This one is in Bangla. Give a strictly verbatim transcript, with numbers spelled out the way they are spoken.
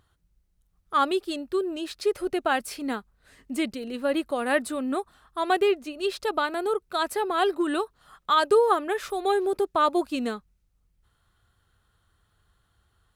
আমি কিন্তু নিশ্চিত হতে পারছি না যে ডেলিভারি করার জন্য আমাদের জিনিসটা বানানোর কাঁচামালগুলো আদৌ আমরা সময়মতো পাবো কিনা।